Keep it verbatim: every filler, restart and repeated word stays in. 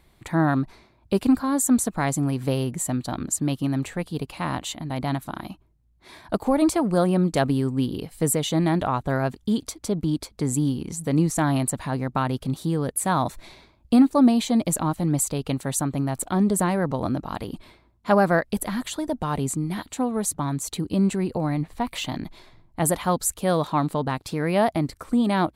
term, it can cause some surprisingly vague symptoms, making them tricky to catch and identify. According to William W. Lee, physician and author of Eat to Beat Disease, The New Science of How Your Body Can Heal Itself, inflammation is often mistaken for something that's undesirable in the body. However, it's actually the body's natural response to injury or infection, as it helps kill harmful bacteria and clean out